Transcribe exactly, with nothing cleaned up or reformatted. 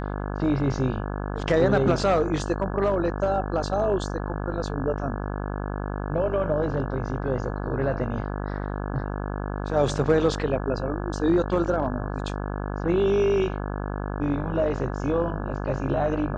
Sí, sí, sí. El que habían Eh, aplazado. ¿Y usted compró la boleta aplazada o usted compró la segunda tanda? no, no, no, desde el principio, desde octubre la tenía. O sea, usted fue de los que le aplazaron. Usted vio todo el drama, mejor dicho. Sí, vivimos la decepción, las casi lágrimas.